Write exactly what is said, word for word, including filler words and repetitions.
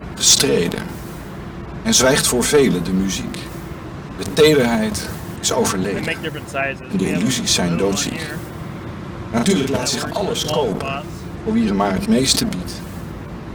bestreden. En zwijgt voor velen de muziek. De tederheid is overleden. En de illusies zijn doodziek. Natuurlijk laat zich alles kopen voor wie er maar het meeste biedt.